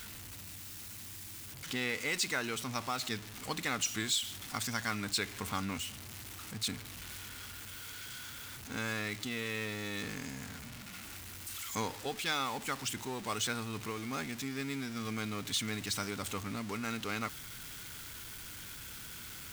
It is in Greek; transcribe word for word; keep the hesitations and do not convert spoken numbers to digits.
Και έτσι κι αλλιώς όταν θα πας και ό,τι και να τους πεις, αυτοί θα κάνουν check προφανώς. Έτσι. Ε, και ο, όποια, όποιο ακουστικό παρουσιάζει αυτό το πρόβλημα, γιατί δεν είναι δεδομένο ότι σημαίνει και στα δύο ταυτόχρονα, μπορεί να είναι το ένα